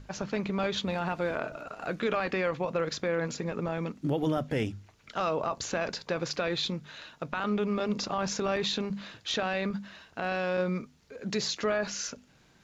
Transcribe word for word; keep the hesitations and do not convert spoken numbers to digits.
Yes, I think emotionally I have a, a good idea of what they're experiencing at the moment. What will that be? Oh, upset, devastation, abandonment, isolation, shame, um, distress.